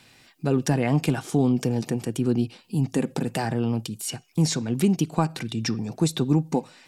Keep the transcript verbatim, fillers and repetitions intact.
valutare anche la fonte nel tentativo di interpretare la notizia. Insomma, il ventiquattro di giugno questo gruppo